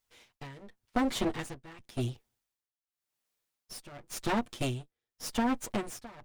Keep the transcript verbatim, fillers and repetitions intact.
and function as a back key. Start-stop key starts and stops